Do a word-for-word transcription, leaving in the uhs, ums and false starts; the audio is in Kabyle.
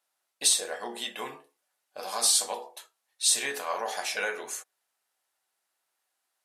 Iserreḥ ugidun, dɣa ṣṣbeṭ, srid ɣer uḥacraruf.